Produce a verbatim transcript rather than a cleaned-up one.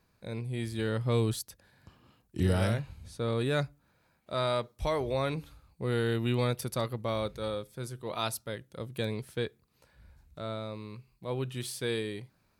and he's your host, Eli. So, yeah, uh, part one, where we wanted to talk about the physical aspect of getting fit. Um, what would you say